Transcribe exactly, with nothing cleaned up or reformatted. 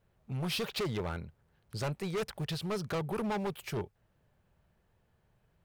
مُشک چھےٚ یِوان زن تہِ یتھ کُٹھِس منٛز گگُر موٚمُت چھُ